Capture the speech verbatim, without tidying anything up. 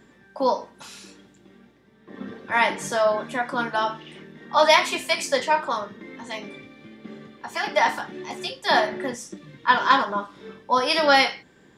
Cool. Alright, so truck cloned up. Oh, they actually fixed the truck clone, I think. I feel like that. I think the because I don't. I don't know. Well, either way,